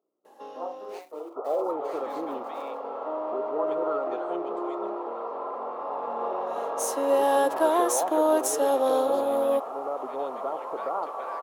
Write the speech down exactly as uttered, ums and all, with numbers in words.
Always going to be with one hitter in between them. Свят Господь Саваоф. We'll not be going back to back.